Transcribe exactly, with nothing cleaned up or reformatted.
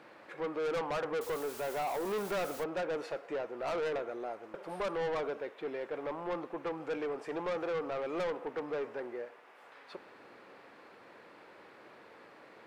ಒಂದು ಏನೋ ಮಾಡಬೇಕು ಅನ್ನಿಸಿದಾಗ ಅವನಿಂದ ಅದು ಬಂದಾಗ ಅದು ಸತ್ಯ, ಅದು ನಾವು ಹೇಳೋದಲ್ಲ. ಅದನ್ನ ತುಂಬಾ ನೋವಾಗುತ್ತೆ ಆಕ್ಚುಲಿ. ಯಾಕಂದ್ರೆ ನಮ್ಮ ಒಂದು ಕುಟುಂಬದಲ್ಲಿ ಒಂದು ಸಿನಿಮಾ ಅಂದ್ರೆ ನಾವೆಲ್ಲ ಒಂದು ಕುಟುಂಬ ಇದ್ದಂಗೆ. ಸೊ